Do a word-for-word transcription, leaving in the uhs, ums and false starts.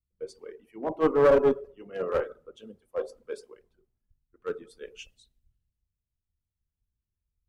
the best way. If you want to override it, you may override it, but gemintify is the best way to reproduce the actions.